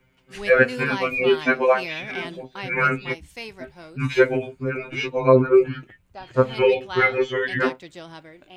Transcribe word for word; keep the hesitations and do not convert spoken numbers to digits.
with evet, New Life Live here, and I'm with my favorite hosts, Doctor Henry Cloud and Doctor Jill Hubbard.